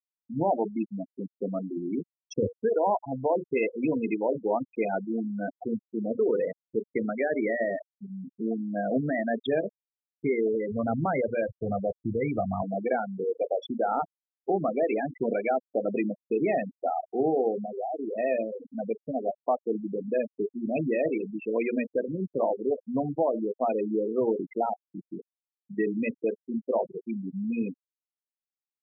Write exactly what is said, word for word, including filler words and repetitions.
nuovo business insieme a lui, cioè, però a volte io mi rivolgo anche ad un consumatore, perché magari è un, un manager che non ha mai aperto una partita I V A ma ha una grande capacità, o magari anche un ragazzo alla prima esperienza, o magari è una persona che ha fatto il dipendente fino a ieri e dice voglio mettermi in proprio, non voglio fare gli errori classici del mettersi in proprio, quindi mi